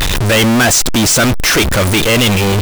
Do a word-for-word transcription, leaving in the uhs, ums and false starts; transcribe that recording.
There must be some trick of the enemy.